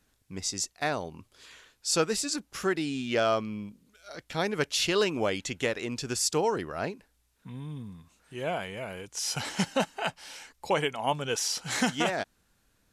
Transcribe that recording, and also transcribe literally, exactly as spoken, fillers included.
Missus Elm. So this is a pretty, um, kind of a chilling way to get into the story, right? Mm, yeah, yeah, it's quite an ominous... Yeah.